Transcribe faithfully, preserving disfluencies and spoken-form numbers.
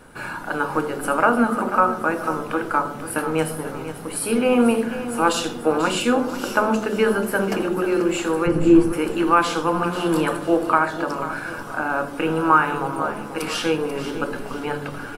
находятся в разных руках, поэтому только совместными усилиями, с вашей помощью, потому что без оценки регулирующего воздействия и вашего мнения по каждому э, принимаемому решению либо документу